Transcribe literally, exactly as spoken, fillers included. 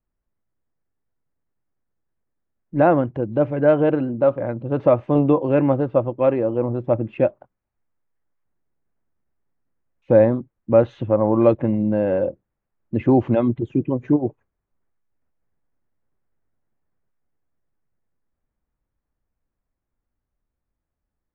لا، ما انت الدفع ده غير الدفع، يعني انت تدفع في فندق غير ما تدفع في قرية غير ما تدفع في الشقة. فاهم؟ بس فانا بقول لك ان نشوف نعمل تصويت ونشوف.